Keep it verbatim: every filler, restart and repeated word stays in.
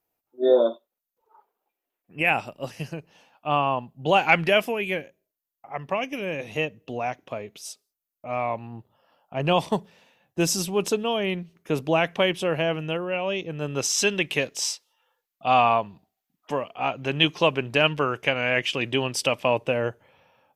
Yeah. Yeah. um, black. I'm definitely gonna. I'm probably gonna hit Black Pipes. Um, I know this is what's annoying because Black Pipes are having their rally, and then the Syndicates, um, for uh, the new club in Denver, kind of actually doing stuff out there.